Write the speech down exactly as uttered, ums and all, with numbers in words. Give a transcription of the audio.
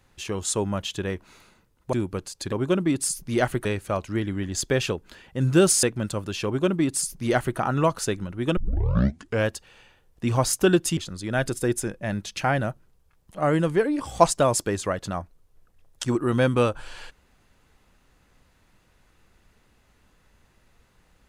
show so much today. But today we're going to be, it's the Africa Day felt really, really special. In this segment of the show, we're going to be, it's the Africa Unlocked segment. We're going to look at the hostility. The United States and China are in a very hostile space right now. You would remember